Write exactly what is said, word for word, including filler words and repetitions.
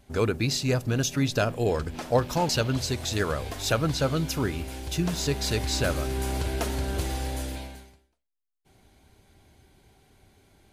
Go to b c f ministries dot org or call seven six zero, seven seven three, two six six seven.